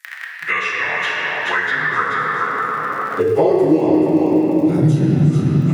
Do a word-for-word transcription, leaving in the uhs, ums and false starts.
Does not wait in the